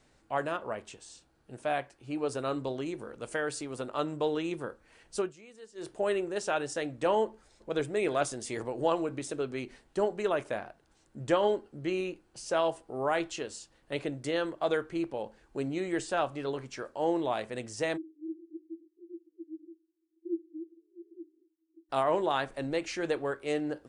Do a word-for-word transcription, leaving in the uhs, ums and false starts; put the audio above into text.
are not righteous. In fact, he was an unbeliever. The Pharisee was an unbeliever. So Jesus is pointing this out and saying, don't, well, there's many lessons here, but one would be simply be, don't be like that. Don't be self-righteous and condemn other people when you yourself need to look at your own life and examine our own life and make sure that we're in